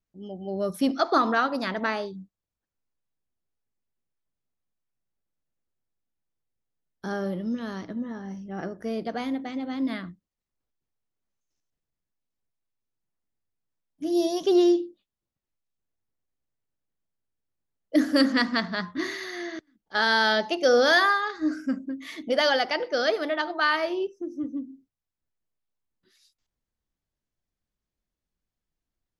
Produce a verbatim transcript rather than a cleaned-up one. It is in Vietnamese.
một, một phim Úc không đó, cái nhà nó bay. Ờ đúng rồi, đúng rồi, rồi ok, đáp án đáp án đáp án nào? Cái gì cái gì? Ờ, cái cửa. Người ta gọi là cánh cửa nhưng mà nó đâu có bay.